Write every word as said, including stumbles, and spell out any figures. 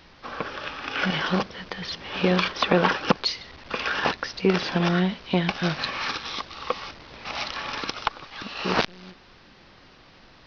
I hope that this video has relaxed, relaxed you somewhat and um,